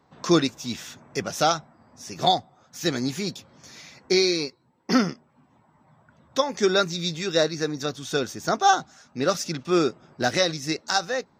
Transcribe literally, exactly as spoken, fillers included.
collectif. Et ben ça, c'est grand, c'est magnifique. Et tant que l'individu réalise la mitzvah tout seul, c'est sympa. Mais lorsqu'il peut la réaliser avec